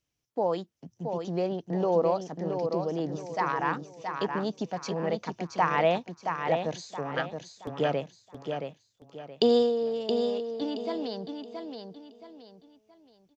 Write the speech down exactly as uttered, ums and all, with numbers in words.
Poi, poi ti veri, loro sapevano che tu volevi Sara e quindi ti facevano recapitare la persona, Gere, Gere, Gere. E inizialmente, inizialmente, inizialmente